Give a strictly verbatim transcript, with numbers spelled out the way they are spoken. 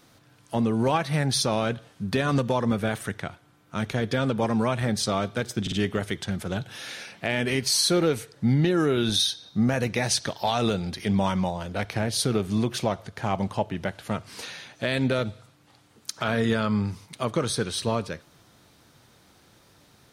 On the right-hand side, down the bottom of Africa. Okay, down the bottom, right-hand side, that's the geographic term for that. And it sort of mirrors Madagascar Island in my mind, okay? It sort of looks like the carbon copy back to front. And uh, I, um, I've got a set of slides, actually.